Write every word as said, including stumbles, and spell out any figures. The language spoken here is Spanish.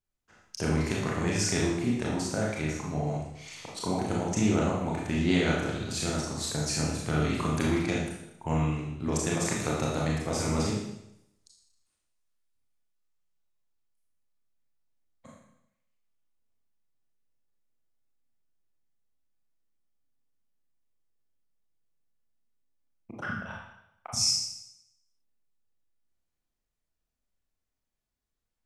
The Weeknd, porque me dices que Duki te gusta, que es como, pues como que te motiva, ¿no? Como que te llega, te relacionas con sus canciones, pero y con The Weeknd, con los temas que trata también te pasa algo así.